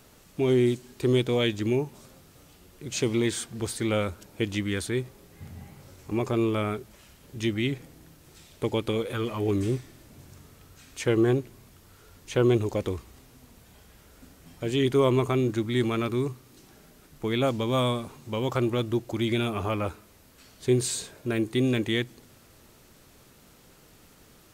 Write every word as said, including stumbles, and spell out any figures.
মই থেমেটো আইজিমো একশো village বস্তিলা head GB আছে আমাখানলা জিবি তকতো এল আওয়ামি চেয়ারম্যান চেয়ারম্যান হুকাতো আজি ইটো আমাখান জুবলি মানাদু পয়লা বাবা বাবা খান ব্রা দুখ কুরি গিনা আহালা সিন্স nineteen ninety-eight